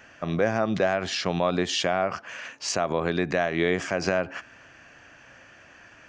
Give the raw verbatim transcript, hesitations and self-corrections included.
پنبه هم در شمال شرق سواحل دریای خزر